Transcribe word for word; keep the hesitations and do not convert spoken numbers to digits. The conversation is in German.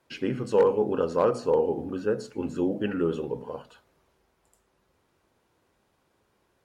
Schwefelsäure oder Salzsäure umgesetzt und so in Lösung gebracht.